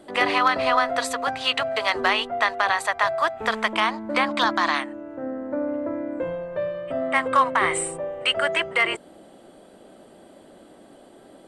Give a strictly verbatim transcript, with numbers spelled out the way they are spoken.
agar hewan-hewan tersebut hidup dengan baik tanpa rasa takut, tertekan, dan kelaparan. Dan Kompas, dikutip dari